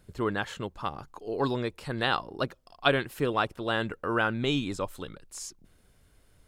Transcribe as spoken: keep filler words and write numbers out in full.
through a national park or along a canal. Like, I don't feel like the land around me is off limits.